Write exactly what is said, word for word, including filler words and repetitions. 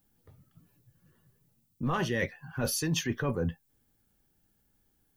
Majek has since recovered.